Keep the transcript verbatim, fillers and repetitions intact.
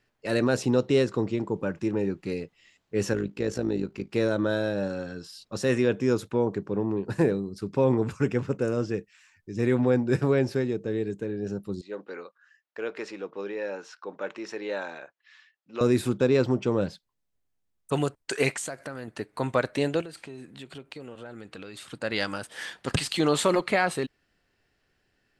Y además, si no tienes con quién compartir, medio que esa riqueza, medio que queda más, o sea, es divertido, supongo que por un, supongo, porque puta, no sé, sería un buen, buen sueño también estar en esa posición, pero creo que si lo podrías compartir sería, lo disfrutarías mucho más. Como t- exactamente, compartiéndolo es que yo creo que uno realmente lo disfrutaría más, porque es que uno solo que hace